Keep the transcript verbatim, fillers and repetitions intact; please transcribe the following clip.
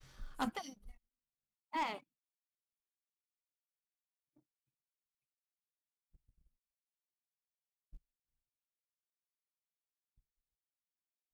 A te? Eh,